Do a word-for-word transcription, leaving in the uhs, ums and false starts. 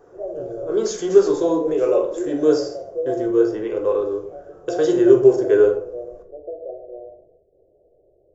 I mean streamers also make a lot streamers YouTubers they make a lot also especially they do both together